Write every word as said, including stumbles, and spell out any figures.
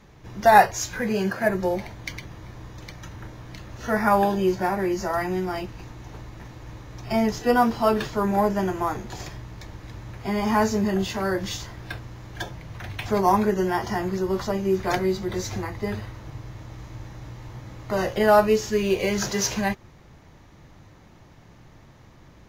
that's pretty incredible for how old these batteries are. I mean, like, and it's been unplugged for more than a month, and it hasn't been charged for longer than that time because it looks like these batteries were disconnected. But it obviously is disconnected.